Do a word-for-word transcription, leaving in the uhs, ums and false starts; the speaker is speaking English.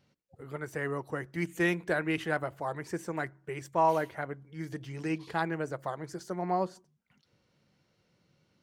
I'm going to say real quick, do you think the N B A should have a farming system like baseball, like have it use the G League kind of as a farming system almost?